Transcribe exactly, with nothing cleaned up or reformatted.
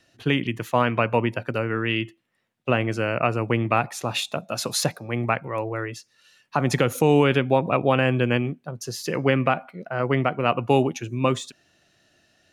completely defined by Bobby Decordova-Reid playing as a as a wing back slash that, that sort of second wing back role where he's having to go forward at one, at one end and then having to sit a wing back uh, wing back without the ball, which was most